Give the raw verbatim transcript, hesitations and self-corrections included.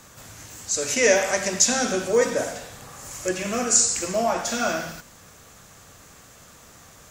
So here I can turn to avoid that. But you notice the more I turn,